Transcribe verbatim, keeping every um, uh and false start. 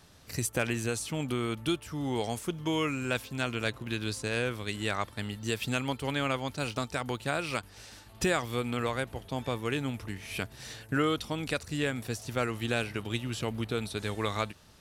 Cristallisation de deux tours. En football, la finale de la Coupe des Deux-Sèvres, hier après-midi, a finalement tourné en l'avantage d'Interbocage. Terve ne l'aurait pourtant pas volé non plus. Le trente-quatrième festival au village de Brioux-sur-Boutonne se déroulera du